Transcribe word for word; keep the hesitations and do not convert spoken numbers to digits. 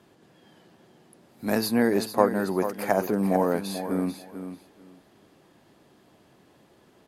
Messner is partnered with Catherine Morris, whom